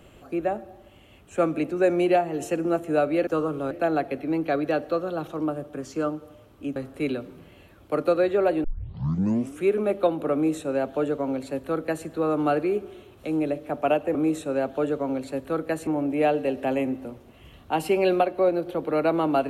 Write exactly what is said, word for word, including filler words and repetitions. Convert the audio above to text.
Su amplitud de miras, el ser una ciudad abierta, todos los en la que tienen cabida todas las formas de expresión y de estilo. Por todo ello, el Ayuntamiento tiene un firme compromiso de apoyo con el sector que ha situado en Madrid en el escaparate de apoyo con el sector casi mundial del talento. Así, en el marco de nuestro programa Madrid